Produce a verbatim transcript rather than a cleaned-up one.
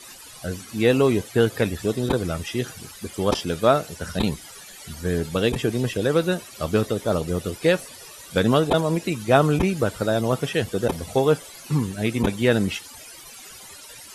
אז יהיה לו יותר קל לחיות עם זה ולהמשיך בצורה שלווה את החיים. וברגע שיודעים לשלב את זה, הרבה יותר קל, הרבה יותר כיף. ואני אומר גם אמיתי, גם לי בהתחלה היה נורא קשה. אתה יודע, בחורף הייתי מגיע למש...